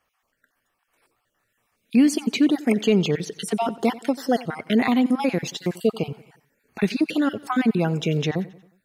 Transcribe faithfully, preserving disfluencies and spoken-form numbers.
Using two different gingers is about depth of flavor and adding layers to the cooking. But if you cannot find young ginger,